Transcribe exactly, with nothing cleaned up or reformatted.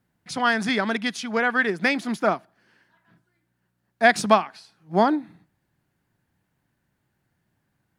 X, Y, and Z. I'm going to get you whatever it is. Name some stuff. Xbox. One.